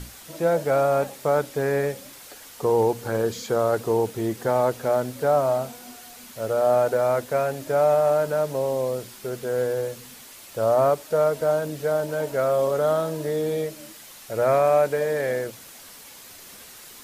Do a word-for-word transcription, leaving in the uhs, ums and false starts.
Jagatpate Gopesha Gopika Kanta Radha Kanta Namostute Tapta Kanchana Gaurangi Radhe